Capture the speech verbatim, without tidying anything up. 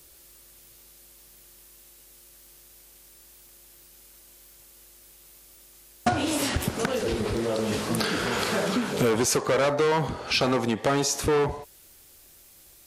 Wysoka Rado, Szanowni Państwo,